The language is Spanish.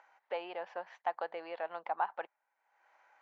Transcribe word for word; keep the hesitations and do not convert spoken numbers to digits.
pedir esos tacos de birra nunca más porque